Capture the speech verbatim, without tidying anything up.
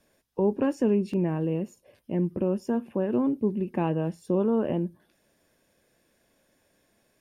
Obras originales en prosa fueron publicadas solo en